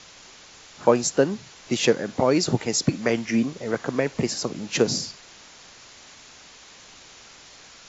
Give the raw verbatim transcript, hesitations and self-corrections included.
For instance, they should have employees who can speak Mandarin and recommend places of interest.